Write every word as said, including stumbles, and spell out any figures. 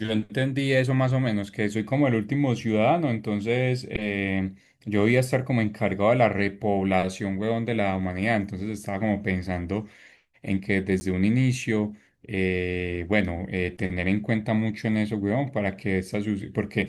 Yo entendí eso más o menos, que soy como el último ciudadano, entonces eh, yo voy a estar como encargado de la repoblación, huevón, de la humanidad. Entonces estaba como pensando en que desde un inicio, eh, bueno, eh, tener en cuenta mucho en eso, huevón, para que esta, suce- porque